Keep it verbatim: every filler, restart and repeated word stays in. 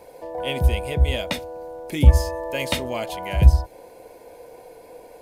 anything, hit me up. Peace. Thanks for watching, guys.